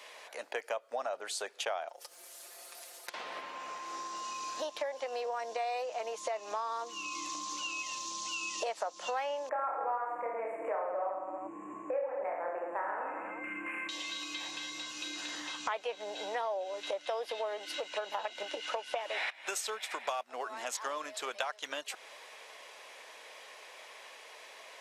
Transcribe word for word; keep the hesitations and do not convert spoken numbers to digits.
and pick up one other sick child. He turned to me one day and he said, Mom, if a plane got lost in this jungle, it would never be found. I didn't know that those words would turn out to be prophetic. The search for Bob Norton has grown into a documentary.